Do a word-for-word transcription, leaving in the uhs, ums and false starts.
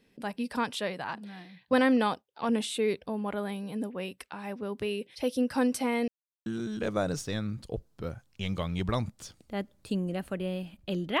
Like, you can't show that. No. When I'm not on a shoot or modeling in the week, I will be taking content. Være sent oppe en gang iblant. Det er tyngre for de eldre.